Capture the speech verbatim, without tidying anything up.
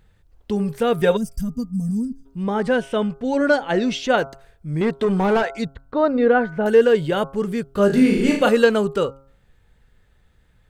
तुमचा व्यवस्थापक म्हणून माझ्या संपूर्ण आयुष्यात मी तुम्हाला इतकं निराश झालेलं यापूर्वी कधीही पाहिलं नव्हतं.